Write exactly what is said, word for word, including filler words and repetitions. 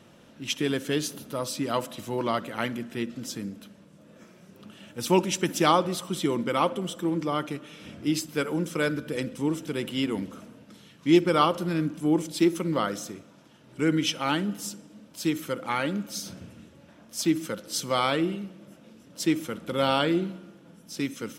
Ich stelle fest, dass Sie auf die Vorlage eingetreten sind. Es folgt die Spezialdiskussion. Beratungsgrundlage ist der unveränderte Entwurf der Regierung. Wir beraten den Entwurf ziffernweise. Römisch eins, Ziffer eins, Ziffer zwei, Ziffer drei, Ziffer